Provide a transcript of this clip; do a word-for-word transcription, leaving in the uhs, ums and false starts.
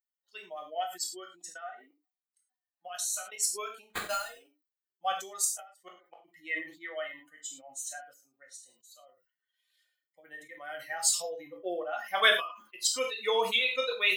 My wife is working today. My son is working today. My daughter starts work at one p.m. Here I am preaching on Sabbath and resting. So probably need to get my own household in order. However, it's good that you're here. Good that we're